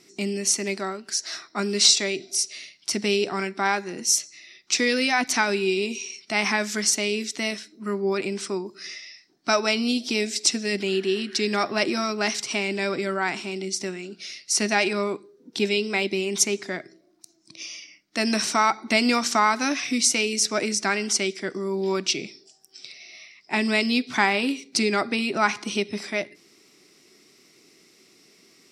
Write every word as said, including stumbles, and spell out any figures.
in the synagogues, on the streets, to be honoured by others. Truly I tell you, they have received their reward in full. But when you give to the needy, do not let your left hand know what your right hand is doing, so that your giving may be in secret. Then the fa- then your Father who sees what is done in secret will reward you. And when you pray, do not be like the hypocrite